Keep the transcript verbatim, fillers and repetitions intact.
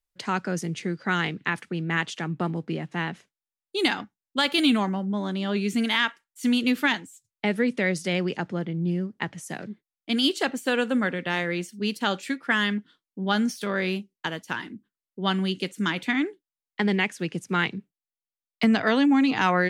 tacos and true crime after we matched on Bumble B F F. You know, like any normal millennial using an app to meet new friends. Every Thursday, we upload a new episode. In each episode of the Murder Diaries, we tell true crime one story at a time. One week, it's my turn. And the next week, it's mine. In the early morning hours,